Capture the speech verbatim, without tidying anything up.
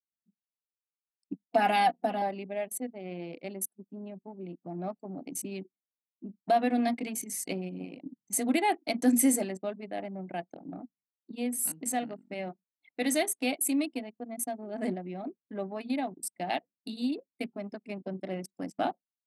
para para librarse del escrutinio público, ¿no? Como decir, va a haber una crisis, eh, de seguridad, entonces se les va a olvidar en un rato, ¿no? Y es es algo Ujú. feo. Pero, ¿sabes qué? Sí me quedé con esa duda del avión, lo voy a ir a buscar y te cuento qué encontré después, ¿va?